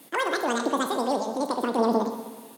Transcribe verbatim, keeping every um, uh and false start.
I want to go back to all that because I certainly agree with you. We can just take the time to learn everything.